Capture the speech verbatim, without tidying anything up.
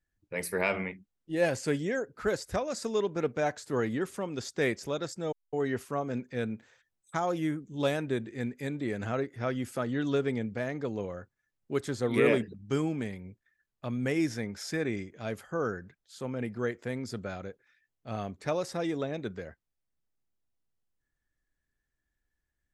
Thanks for having me. Yeah. So you're, Chris, tell us a little bit of backstory. You're from the States. Let us know where you're from and, and how you landed in India and how, do, how you found, you're living in Bangalore, which is a yeah. really booming, amazing city. I've heard so many great things about it. Um, tell us how you landed there.